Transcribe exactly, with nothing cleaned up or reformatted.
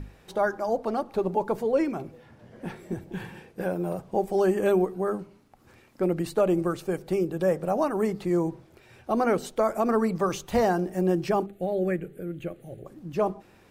Starting to open up to the book of Philemon. and uh, hopefully uh, we're going to be studying verse fifteen today. But I want to read to you, I'm going to start, I'm going to read verse ten and then jump all the way to, uh, jump all the way, jump